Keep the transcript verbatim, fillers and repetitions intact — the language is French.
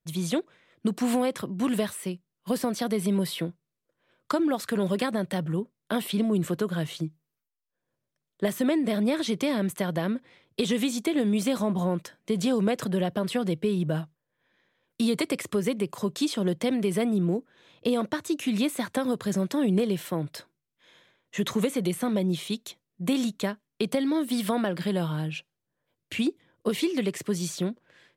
vision, nous pouvons être bouleversés, ressentir des émotions, comme lorsque l'on regarde un tableau, un film ou une photographie. La semaine dernière, j'étais à Amsterdam et je visitais le musée Rembrandt, dédié au maître de la peinture des Pays-Bas. Y étaient exposés des croquis sur le thème des animaux et en particulier certains représentant une éléphante. Je trouvais ces dessins magnifiques, délicats et tellement vivants malgré leur âge. Puis, au fil de l'exposition,